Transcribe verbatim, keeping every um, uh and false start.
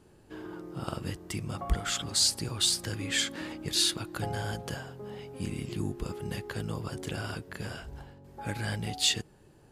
Avetima prošlosti ostaviš, jer svaka nada ili ljubav neka nova draga rane će